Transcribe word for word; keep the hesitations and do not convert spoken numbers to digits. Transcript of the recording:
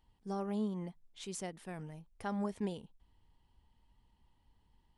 "Laureen," she said firmly, "come with me."